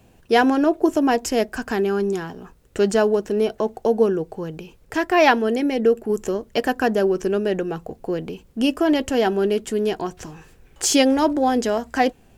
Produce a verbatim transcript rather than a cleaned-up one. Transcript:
Yamo nokutho matek kaka ne onyalo, to jawuoth ne ok ogolo kode. Kaka yamo ne medo kutho, e kaka jawuoth no medo mako kode. Gikone to yamo ne chunye otho. Chieng' nobuonjo, kae